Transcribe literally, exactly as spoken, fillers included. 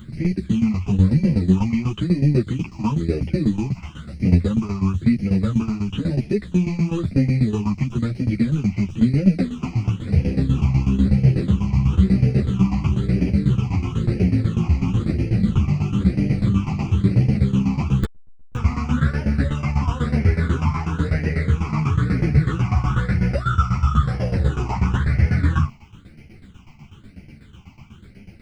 Repeat Romeo two, repeat Romeo two. November, repeat November twelve sixteen, listening. You'll repeat the message again in fifteen minutes.